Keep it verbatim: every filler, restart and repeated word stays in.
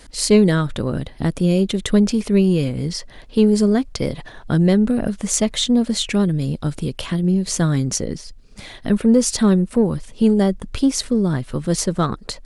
Soon afterward, at the age of twenty-three years, he was elected a member of the section of astronomy of the Academy of Sciences, and from this time forth he led the peaceful life of a savant,